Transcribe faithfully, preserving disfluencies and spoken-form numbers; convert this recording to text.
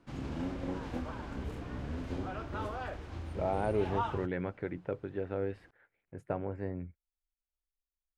Claro, ese es el problema que ahorita pues ya sabes, estamos en,